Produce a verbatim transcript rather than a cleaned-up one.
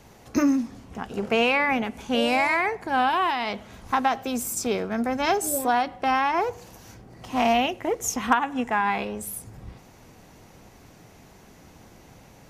Got your bear and a pear. Good. How about these two? Remember this? Yeah. Sled bed. Okay, good job, you guys.